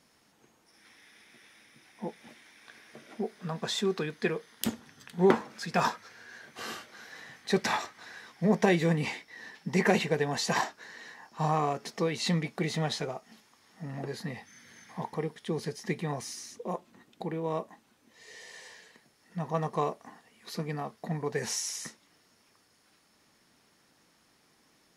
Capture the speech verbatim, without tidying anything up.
おお、なんかシューと言ってる。お、ついた。ちょっと思った以上にでかい火が出ました。あー、ちょっと一瞬びっくりしましたが、ほんまですね。あ、火力調節できます。あ、これはなかなか良さげなコンロです。